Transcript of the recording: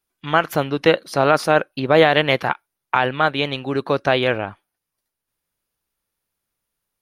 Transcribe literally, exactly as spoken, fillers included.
Martxan dute Salazar ibaiaren eta Almadien inguruko tailerra.